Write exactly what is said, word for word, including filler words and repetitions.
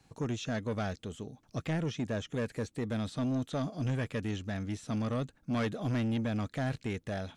Korisága változó. A károsítás következtében a szamóca a növekedésben visszamarad, majd amennyiben a kártétel